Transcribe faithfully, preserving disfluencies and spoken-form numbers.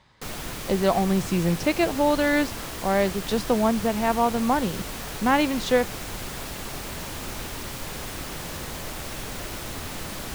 Is it only season ticket holders, or is it just the ones that have all the money? I'm not even sure if